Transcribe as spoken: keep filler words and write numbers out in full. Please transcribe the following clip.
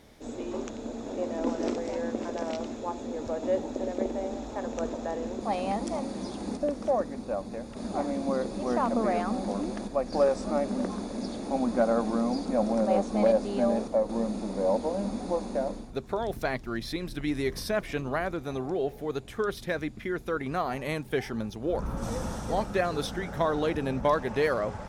You know, whenever you're kind of watching your budget and everything, kind of budget that in. Plan and there's car goods out there. I mean, we're you we're shop around. Like last night when we got our room, you know, one of those last minute uh, rooms available, and it worked out. The Pearl Factory seems to be the exception rather than the rule for the tourist-heavy Pier thirty-nine and Fisherman's Wharf. Walk down the streetcar-laden Embarcadero,